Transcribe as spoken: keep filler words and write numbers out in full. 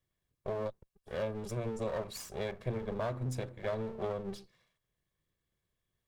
Und ähm, sind dann so aufs äh, Kendrick Lamar Konzert gegangen und